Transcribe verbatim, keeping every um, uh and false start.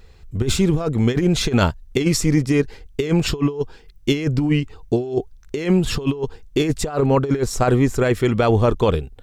বেশিরভাগ মেরিন সেনা এই সিরিজের এম ষোল এ দুই ও এম ষোল এ চার মডেলের সার্ভিস রাইফেল ব্যবহার করেন।